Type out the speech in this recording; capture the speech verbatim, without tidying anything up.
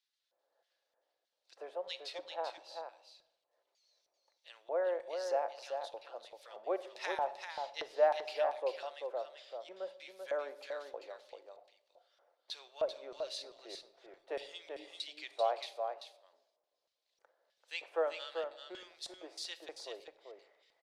But there's only two paths. And where is that counsel coming from? Which path is that counsel coming from? You must be very careful, young people, to what you listen to, to whom you take advice from. Think for a moment, whom specifically